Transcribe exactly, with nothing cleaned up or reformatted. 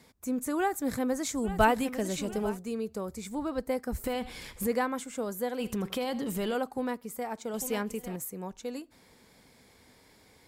תמצאו לעצמכם איזשהו בדי כזה שאתם עובדים איתו. תשבו בבתי קפה, זה גם משהו שעוזר להתמקד, ולא לקום מהכיסא עד שלא סיימתי את המשימות שלי.